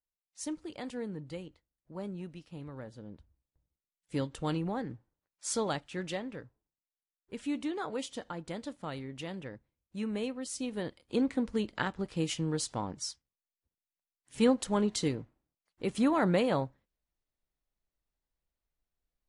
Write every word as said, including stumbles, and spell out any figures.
Simply enter in the date when you became a resident. Field twenty-one. Select your gender. If you do not wish to identify your gender, you may receive an incomplete application response. Field twenty-two. If you are male,